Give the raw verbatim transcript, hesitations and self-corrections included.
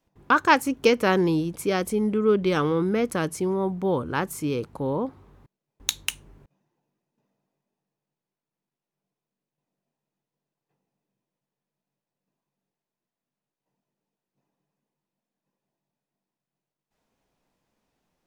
Wákàtí kẹta nìyí tí a ti ń dúró de àwọn mẹ́ta tí wọ́n bọ̀ láti ẹ̀kọ́.